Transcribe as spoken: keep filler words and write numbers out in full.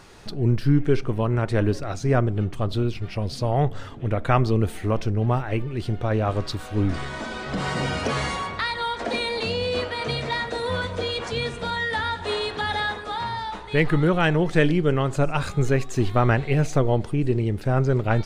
Untypisch gewonnen hat ja Les Asia mit einem französischen Chanson und da kam so eine flotte Nummer eigentlich ein paar Jahre zu früh. Wenke Möhre, Ein Hoch der Liebe neunzehnhundertachtundsechzig war mein erster Grand Prix, den ich im Fernsehen rein